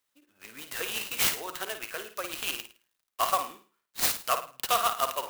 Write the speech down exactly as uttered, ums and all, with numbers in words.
विविधैः शोधनविकल्पैः अहं स्तब्धः अभवम्।